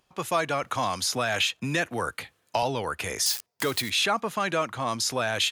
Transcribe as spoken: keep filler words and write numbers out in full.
Shopify.com slash network, all lowercase. Go to Shopify.com slash